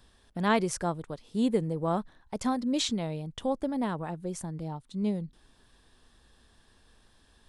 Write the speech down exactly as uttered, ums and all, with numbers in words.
When I discovered what heathen they were, I turned missionary and taught them an hour every Sunday afternoon.